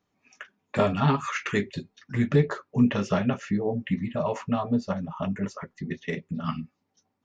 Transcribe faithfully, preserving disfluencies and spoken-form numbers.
Danach strebte Lübeck unter seiner Führung die Wiederaufnahme seiner Handelsaktivitäten an.